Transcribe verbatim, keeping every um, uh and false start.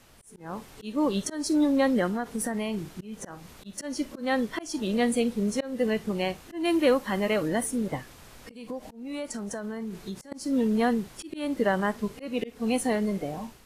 이후 이천십육 년 영화 부산행, 밀정, 이천십구 년 팔십이 년생 김주영 등을 통해 흥행배우 반열에 올랐습니다. 그리고 공유의 정점은 이천십육 년 티비엔 드라마 도깨비를 통해서였는데요.